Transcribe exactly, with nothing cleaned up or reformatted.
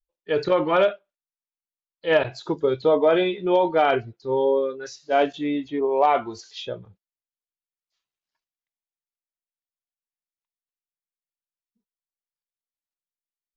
Eu tô agora. É, desculpa, eu tô agora em- no Algarve, tô na cidade de Lagos, que chama.